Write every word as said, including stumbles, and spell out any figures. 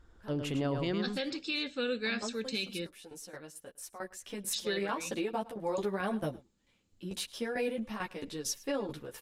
Don't you know him? Authenticated photographs were taken. Subscription service that sparks kids' curiosity about the world around them. Each curated package is filled with